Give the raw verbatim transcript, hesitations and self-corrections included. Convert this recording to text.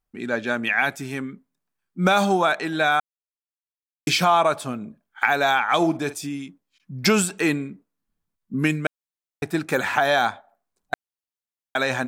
إلى جامعاتهم ما هو إلا إشارة على عودة جزء من تلك الحياة عليها